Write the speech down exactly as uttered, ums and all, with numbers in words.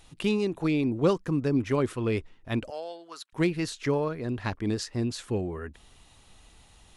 King and queen welcomed them joyfully, and all was greatest joy and happiness henceforward.